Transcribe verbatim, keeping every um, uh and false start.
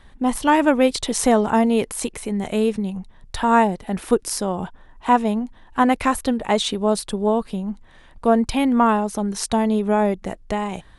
Maslova reached her cell only at six in the evening, tired and footsore, having, unaccustomed as she was to walking, gone ten miles on the stony road that day.